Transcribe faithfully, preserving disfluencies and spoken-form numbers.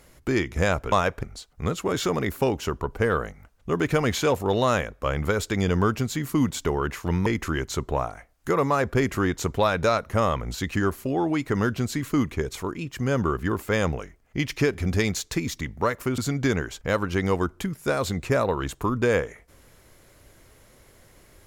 Big happens, and that's why so many folks are preparing. They're becoming self-reliant by investing in emergency food storage from Patriot Supply. Go to my patriot supply dot com and secure four-week emergency food kits for each member of your family. Each kit contains tasty breakfasts and dinners, averaging over two thousand calories per day.